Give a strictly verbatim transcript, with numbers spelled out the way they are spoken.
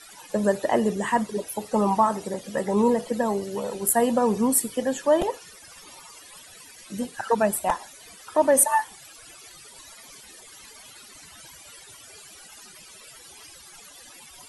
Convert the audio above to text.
تفضل تقلب لحد ما تفك من بعض كده، تبقى جميله كده وسايبه وجوسي كده شويه. دي ربع ساعه ربع ساعه.